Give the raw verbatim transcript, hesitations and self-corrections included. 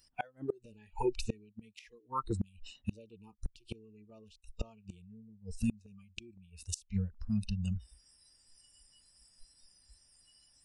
I remember that I hoped they would make short work of me, as I did not particularly relish the thought of the innumerable things they might do to me if the spirit prompted them.